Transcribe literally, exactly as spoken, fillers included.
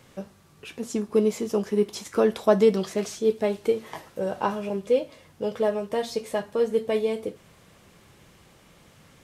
Je sais pas si vous connaissez, donc c'est des petites colles trois D, donc celle-ci est pailletée euh, argentée. Donc l'avantage c'est que ça pose des paillettes. Et